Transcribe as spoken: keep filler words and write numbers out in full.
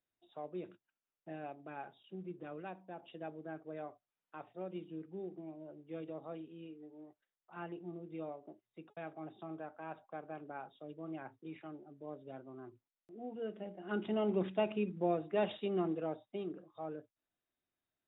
سابق به سود دولت ضبط شده بودند و یا افراد زورگو جایدادهای اهل اونود یا سکه افغانستان را غصب کردن و صاحبان اصلیشان بازگردانند. او همچنان گفته که بازگشت ناندرا سینگ خالص